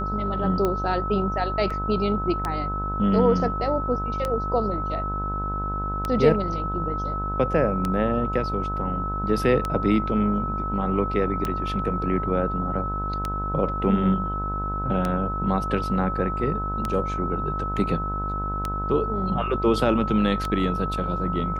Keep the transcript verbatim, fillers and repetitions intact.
उसने मतलब दो साल तीन साल का एक्सपीरियंस दिखाया है, तो हो सकता है वो पोजीशन उसको मिल जाए, तुझे यार मिलने की बजाय। पता है मैं क्या सोचता हूँ, जैसे अभी तुम मान लो कि अभी ग्रेजुएशन कंप्लीट हुआ है तुम्हारा और तुम हम्म मास्टर्स ना करके जॉब शुरू कर देते हो, ठीक है। तो मान लो हम्म दो साल में तुमने एक्सपीरियंस अच्छा खासा गेन